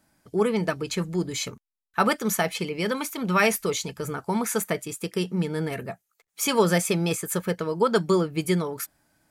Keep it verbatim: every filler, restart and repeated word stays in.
уровень добычи в будущем. Об этом сообщили «Ведомостям» два источника, знакомых со статистикой Минэнерго. Всего за семь месяцев этого года было введено в эксплуатацию